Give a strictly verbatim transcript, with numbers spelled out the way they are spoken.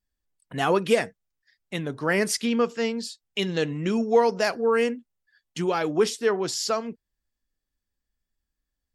Now, again, in the grand scheme of things, in the new world that we're in, do I wish there was some